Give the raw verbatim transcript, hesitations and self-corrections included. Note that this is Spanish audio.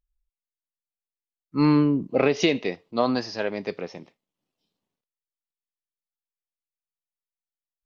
Mm, reciente, no necesariamente presente.